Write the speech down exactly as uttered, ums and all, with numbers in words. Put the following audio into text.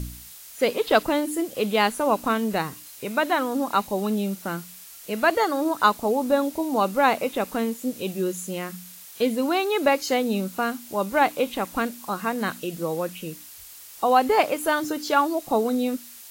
Se itwa kwansin aduasa wɔ kwanda, ebada no ho akɔwo nyimfa. Ebada no ho akɔwo benkum wɔ bra etwa kwansin aduosia. Ezi wenyi bɛkyerɛ nyimfa wɔ bra etwa kwan ɔha na aduowɔtwe. Ɔwɔde esan so kyia ho kɔwo nyimfa